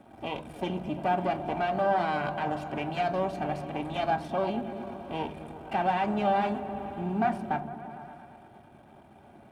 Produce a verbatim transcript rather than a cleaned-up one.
Eh, felicitar de antemano a, a los premiados, a las premiadas hoy. Eh, cada año hay más